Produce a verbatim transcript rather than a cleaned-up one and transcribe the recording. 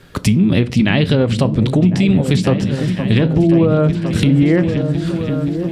team? Heeft hij een eigen Verstappen punt com team of is dat Red Bull uh, gelieerd?